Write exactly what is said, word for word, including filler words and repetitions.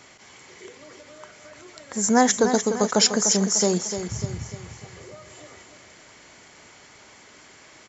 ты знаешь что такое какашка сенсей